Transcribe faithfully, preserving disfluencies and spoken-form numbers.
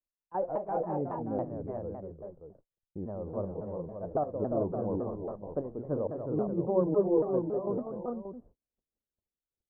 I, I, I, I, I, I, you know, what I'm saying. I thought it was a little more, but it's because of, you form more,